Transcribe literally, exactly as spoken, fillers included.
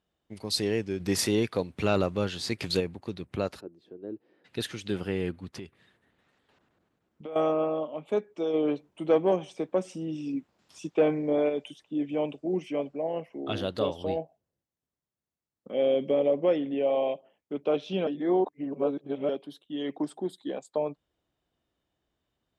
Vous me conseillerez de d'essayer comme plat là-bas? Je sais que vous avez beaucoup de plats traditionnels. Qu'est-ce que je devrais goûter? Ben, en fait, euh, tout d'abord, je sais pas si, si tu aimes tout ce qui est viande rouge, viande blanche Ah, ou j'adore, oui. poisson. Euh, ben, là-bas, il y a le tagine, il est haut, il y a tout ce qui est couscous qui est un stand.